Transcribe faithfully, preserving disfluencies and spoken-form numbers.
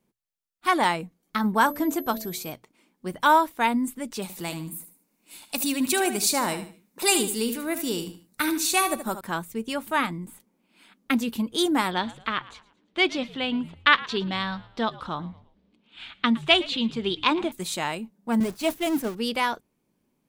Hello, and welcome to Bottleship with our friends the Jifflings. If you enjoy the show, please leave a review and share the podcast with your friends. And you can email us at the jifflings at gmail dot com. And stay tuned to the end of the show when the Jifflings will read out